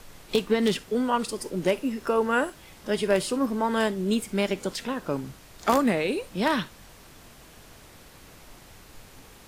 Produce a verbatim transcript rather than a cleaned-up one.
Ik ben dus onlangs tot de ontdekking gekomen dat je bij sommige mannen niet merkt dat ze klaarkomen. Oh nee? Ja.